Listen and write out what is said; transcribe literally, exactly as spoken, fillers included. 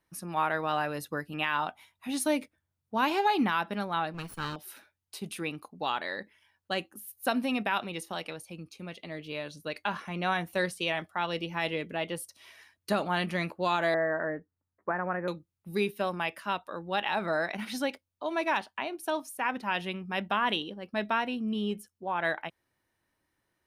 some water while I was working out. I was just like, why have I not been allowing myself to drink water? Like something about me just felt like I was taking too much energy. I was just like, oh, I know I'm thirsty and I'm probably dehydrated, but I just don't want to drink water, or I don't want to go refill my cup or whatever. And I was just like, oh my gosh, I am self-sabotaging my body. Like my body needs water. I